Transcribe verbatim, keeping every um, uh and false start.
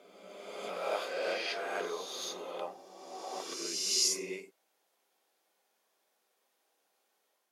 Partage alors son temps entre lycée